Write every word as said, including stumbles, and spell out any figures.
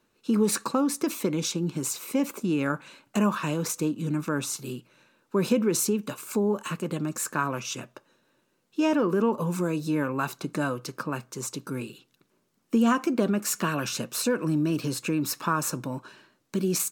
He was close to finishing his fifth year at Ohio State University, where he'd received a full academic scholarship. He had a little over a year left to go to collect his degree. The academic scholarship certainly made his dreams possible, but he